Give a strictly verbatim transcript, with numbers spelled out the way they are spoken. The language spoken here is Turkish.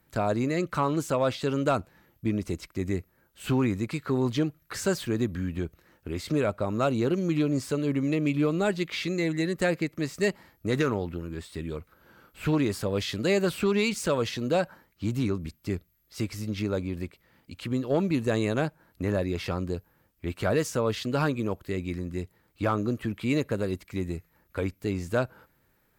tarihin en kanlı savaşlarından birini tetikledi. Suriye'deki kıvılcım kısa sürede büyüdü. Resmi rakamlar yarım milyon insanın ölümüne, milyonlarca kişinin evlerini terk etmesine neden olduğunu gösteriyor. Suriye Savaşı'nda ya da Suriye İç Savaşı'nda yedi yıl bitti. sekizinci yıla girdik. iki bin on birden yana neler yaşandı? Vekalet Savaşı'nda hangi noktaya gelindi? Yangın Türkiye'yi ne kadar etkiledi? Kayıttayız da